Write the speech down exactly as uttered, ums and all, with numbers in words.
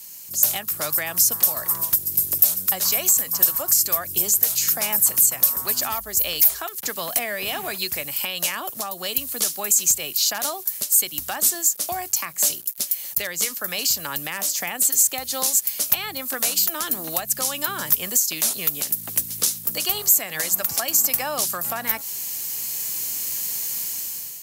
and program support. Adjacent to the bookstore is the Transit Center, which offers a comfortable area where you can hang out while waiting for the Boise State Shuttle, city buses, or a taxi. There is information on mass transit schedules and information on what's going on in the Student Union. The Game Center is the place to go for fun activities.